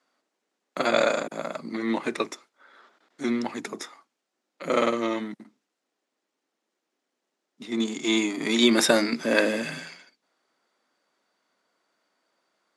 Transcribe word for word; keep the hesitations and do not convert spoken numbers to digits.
آآ من محيطاتها، من محيطاتها. آمم يعني إيه، إيه مثلًا آآ